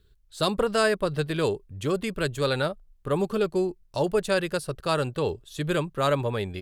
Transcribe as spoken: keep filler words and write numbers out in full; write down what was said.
సంప్రదాయ పద్ధతిలో జ్యోతి ప్రజ్వలన, ప్రముఖులకు ఔపచారిక సత్కారంతో శిబిరం ప్రారంభమైంది.